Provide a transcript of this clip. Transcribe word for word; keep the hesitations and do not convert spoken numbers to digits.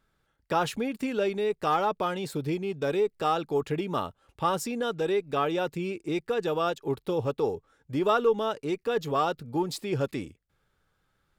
કાશ્મીરથી લઈને કાળા પાણી સુધીની દરેક કાલ કોઠડીમાં ફાંસીના દરેક ગાળિયાથી એક જ અવાજ ઊઠતો હતો, દિવાલોમાં એક જ વાત ગૂંજતી હતી.